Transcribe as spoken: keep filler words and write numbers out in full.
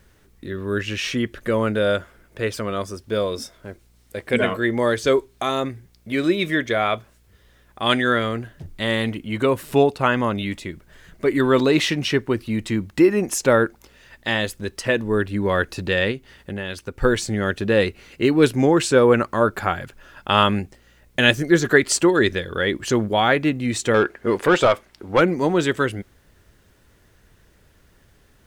You were just sheep going to pay someone else's bills. I, I couldn't no. agree more. So um, you leave your job on your own and you go full-time on YouTube. But your relationship with YouTube didn't start as the Tedward you are today and as the person you are today. It was more so an archive. Um, and I think there's a great story there, right? So why did you start... Well, first off, when when was your first...